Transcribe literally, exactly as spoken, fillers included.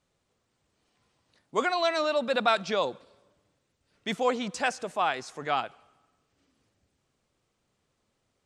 We're going to learn a little bit about Job before he testifies for God.